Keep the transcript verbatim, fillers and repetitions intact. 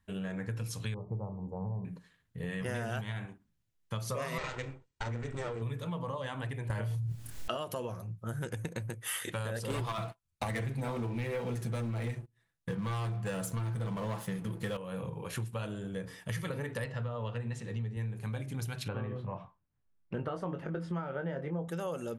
النجاة الصغيرة كده من زمان. آه، أغنية قديمة ياه. يعني. اسمها فبصراحة ايه؟ عجب- عجبتني أوي أغنية أما براءة، يا عم أكيد أنت عارف. اه طبعا. ده اكيد. فبصراحة عجبتني أوي الأغنية، قلت بقى أما إيه، ما أقعد أسمعها كده لما أروح في هدوء كده، و- وأشوف بقى ال... أشوف الأغاني بتاعتها بقى، وأغاني الناس القديمة دي، كان بقالي كتير ما سمعتش الأغاني دي اه. بصراحة. انت اصلا بتحب تسمع اغاني قديمه وكده ولا